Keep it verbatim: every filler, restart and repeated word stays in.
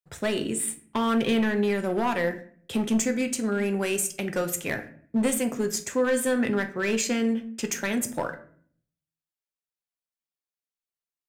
place on, in, or near the water can contribute to marine waste and ghost gear. This includes tourism and recreation to transport.